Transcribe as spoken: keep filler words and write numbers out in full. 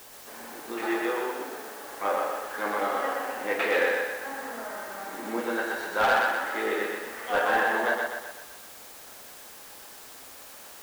Inclusive, eu, a Câmara requer muita necessidade, porque já está